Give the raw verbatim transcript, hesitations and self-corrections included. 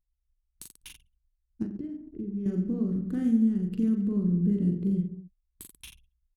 Adek i wi aboro ka ineno ki aboro bedo adek.